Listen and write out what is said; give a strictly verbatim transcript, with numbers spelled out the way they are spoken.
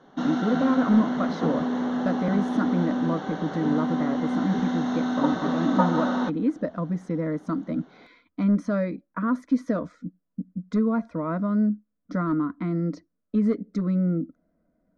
good about it, I'm not quite sure. But there is something that a lot of people do love about it. There's something people get from it. I don't know what it is, but obviously there is something. And so ask yourself, do I thrive on drama? And is it doing